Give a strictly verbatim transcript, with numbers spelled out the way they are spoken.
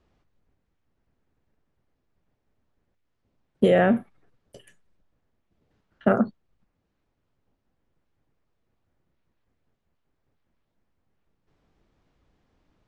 Yeah. Huh.